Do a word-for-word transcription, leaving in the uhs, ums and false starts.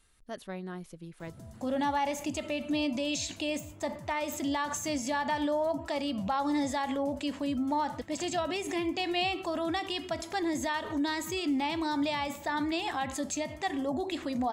That's very nice of you, Fred. Corona virus की चपेट में देश के सत्ताईस लाख से ज्यादा लोग, करीब बावन हजार लोगों की हुई मौत। पिछले चौबीस घंटे में कोरोना के पचपन हजार उनासी नए मामले आए सामने, आठ सौ छिहत्तर लोगों की हुई मौत।